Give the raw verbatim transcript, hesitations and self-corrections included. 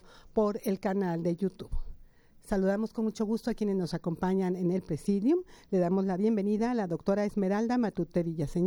por el canal de YouTube. Saludamos con mucho gusto a quienes nos acompañan en el Presidium. Le damos la bienvenida a la doctora Esmeralda Matute Villaseñor,